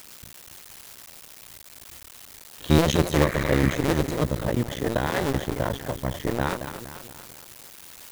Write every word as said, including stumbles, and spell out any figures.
כי יש את צורת החיים שלי וצורת החיים שלה, יש את ההשקפה שלה.